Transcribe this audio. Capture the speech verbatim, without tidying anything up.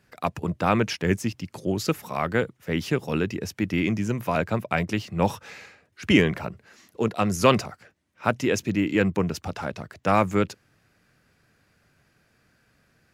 ab. Und damit stellt sich die große Frage, welche Rolle die S P D in diesem Wahlkampf eigentlich noch spielen kann. Und am Sonntag hat die S P D ihren Bundesparteitag. Da wird